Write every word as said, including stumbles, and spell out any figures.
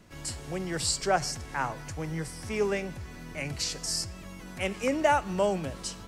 When you're stressed out, when you're feeling anxious. And in that moment,